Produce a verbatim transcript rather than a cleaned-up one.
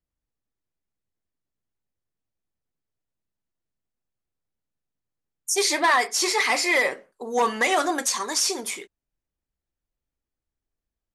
其实吧，其实还是我没有那么强的兴趣。